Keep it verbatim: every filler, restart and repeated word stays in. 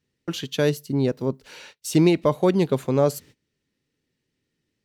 большей части нет. Вот семей походников у нас